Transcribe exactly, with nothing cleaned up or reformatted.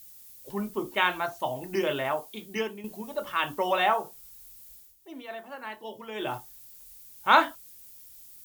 คุณฝึกงานมาสองเดือนแล้วอีกเดือนนึงคุณก็จะผ่านโปรแล้วไม่มีอะไรพัฒนาตัวคุณเลยเหรอฮะ